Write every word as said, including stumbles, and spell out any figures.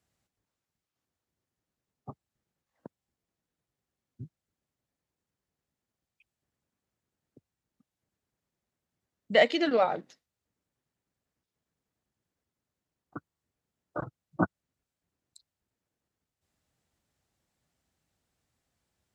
ده أكيد الوعد.